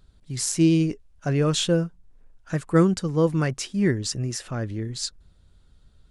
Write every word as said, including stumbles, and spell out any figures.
You see, Alyosha, I've grown to love my tears in these five years.